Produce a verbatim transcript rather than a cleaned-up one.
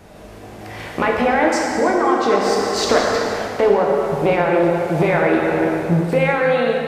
My parents were not just strict, they were very, very, very